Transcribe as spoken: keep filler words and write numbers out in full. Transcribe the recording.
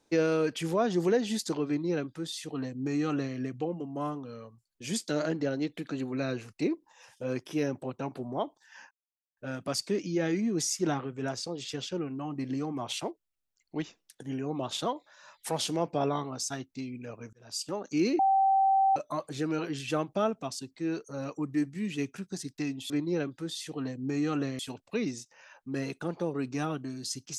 Euh, tu vois, je voulais juste revenir un peu sur les meilleurs, les, les bons moments. Euh, juste un, un dernier truc que je voulais ajouter, euh, qui est important pour moi, euh, parce qu'il y a eu aussi la révélation, je cherchais le nom de Léon Marchand, Oui, de Léon Marchand. Franchement parlant, ça a été une révélation. Et euh, j'aimerais- j'en parle parce que euh, au début, j'ai cru que c'était une souvenir un peu sur les meilleures les surprises. Mais quand on regarde ce qui